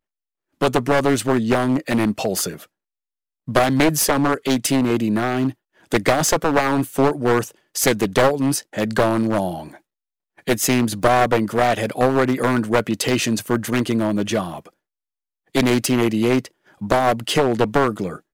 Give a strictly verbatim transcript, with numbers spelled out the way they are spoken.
But the brothers were young and impulsive. By midsummer eighteen eighty-nine, the gossip around Fort Worth said the Daltons had gone wrong. It seems Bob and Grat had already earned reputations for drinking on the job. In eighteen eighty-eight, Bob killed a burglar,